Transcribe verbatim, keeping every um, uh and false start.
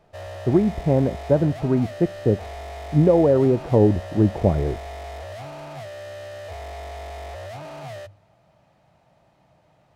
three one zero, seven three six six, no area code required.